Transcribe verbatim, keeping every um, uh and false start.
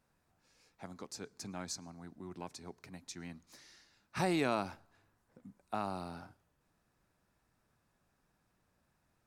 haven't got to, to know someone, we, we would love to help connect you in. Hey, uh, uh,